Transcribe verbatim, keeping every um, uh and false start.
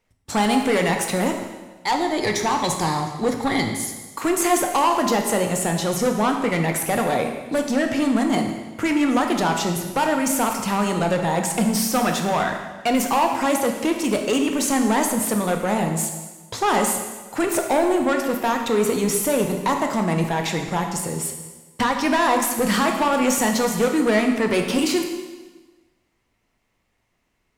Planning for your next trip? Elevate your travel style with Quince. Quince has all the jet-setting essentials you'll want for your next getaway, like European linen, premium luggage options, buttery soft Italian leather bags, and so much more. And is all priced at fifty to eighty percent less than similar brands. Plus, Quince only works with factories that use safe and ethical manufacturing practices. Pack your bags with high-quality essentials you'll be wearing for vacation